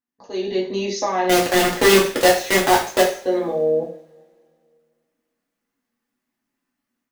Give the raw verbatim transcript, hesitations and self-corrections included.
included new signage and improved pedestrian access to the mall.